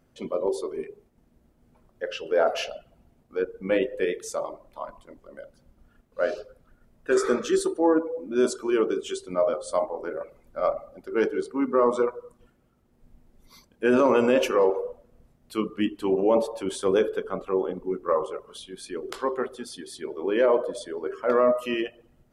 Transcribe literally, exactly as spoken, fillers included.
but also the actual the action that may take some time to implement, right? Test N G support, this is clear that's just another sample there. Uh, integrated with G U I browser. It is only natural to be to want to select a control in G U I browser because you see all the properties, you see all the layout, you see all the hierarchy,